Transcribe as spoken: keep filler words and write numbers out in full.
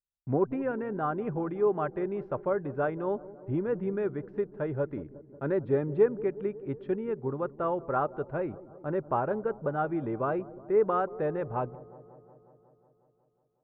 મોટી અને નાની હોડીઓ માટેની સફળ ડિઝાઇનો ધીમે ધીમે વિકસિત થઈ હતી અને જેમ જેમ કેટલીક ઇચ્છનીય ગુણવત્તાઓ પ્રાપ્ત થઈ અને પારંગત બનાવી લેવાઈ તે બાદ તેને ભાગ